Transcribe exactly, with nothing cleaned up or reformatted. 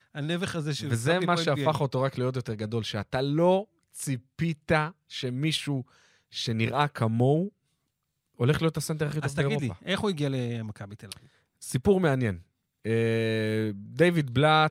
הנבח הזה שהוא... וזה מה שהפך אותו רק להיות יותר גדול, שאתה לא ציפית שמישהו שנראה כמוהו, הולך להיות הסנטר הכי טוב באירופה. אז תגיד לי, איך הוא הגיע למכבי תל אביב? סיפור מעניין. דיוויד בלאט,